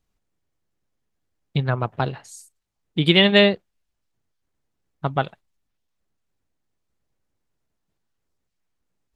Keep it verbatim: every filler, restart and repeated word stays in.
En Amapalas. ¿Y qué tienen de Amapalas?